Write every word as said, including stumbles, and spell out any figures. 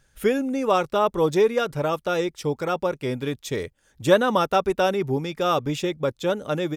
ફિલ્મની વાર્તા પ્રોજેરિયા ધરાવતા એક છોકરા પર કેન્દ્રિત છે, જેના માતાપિતાની ભૂમિકા અભિષેક બચ્ચન અને